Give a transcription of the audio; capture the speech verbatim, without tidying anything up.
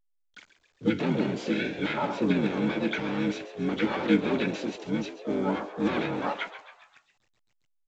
Redundancy is happening in many times, majority building systems or loading logic.